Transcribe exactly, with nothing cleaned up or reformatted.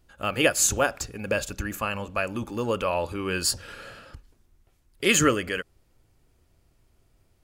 Um, he got swept in the best of three finals by Luke Liljedahl, who is he's really good.